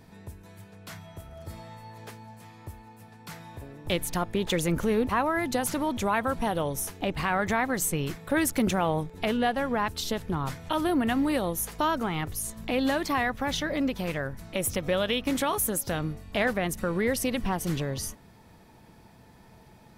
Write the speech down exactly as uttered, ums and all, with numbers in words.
Its top features include power-adjustable driver pedals, a power driver's seat, cruise control, a leather-wrapped shift knob, aluminum wheels, fog lamps, a low tire pressure indicator, a stability control system, air vents for rear-seated passengers,